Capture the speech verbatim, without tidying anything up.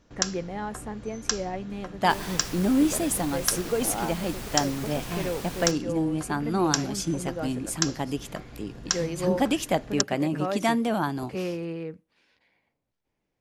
también me da bastante ansiedad y nervios。井上久志さんがすごい好きで入ったんで、やっぱり井上さんのあの新作に参加できたっていう参加できたっていうかね、劇団ではあの